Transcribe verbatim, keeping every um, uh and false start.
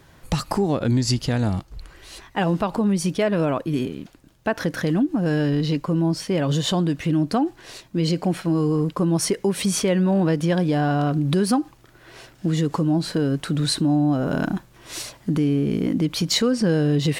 Parcours musical. Alors mon parcours musical, alors il est pas très très long. Euh, j'ai commencé, alors je chante depuis longtemps, mais j'ai conf- commencé officiellement, on va dire, il y a deux ans, où je commence euh, tout doucement euh, des, des petites choses. Euh, j'ai fait